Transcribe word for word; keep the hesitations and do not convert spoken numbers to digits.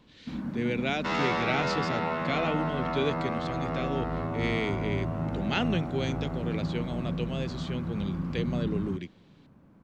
De verdad que gracias a cada uno de ustedes que nos han estado eh, eh, tomando en cuenta con relación a una toma de decisión con el tema de los lubricantes.